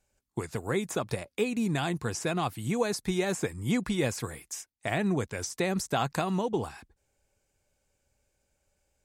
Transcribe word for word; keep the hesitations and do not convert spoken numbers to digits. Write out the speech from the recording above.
With rates up to eighty-nine percent off U S P S and U P S rates. And with the Stamps dot com mobile app.